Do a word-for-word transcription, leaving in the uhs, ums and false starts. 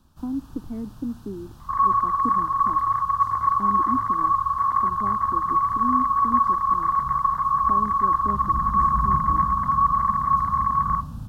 Hans prepared some food, which I could not touch, and each of us, exhausted with three sleepless nights, fell into a broken and pieces.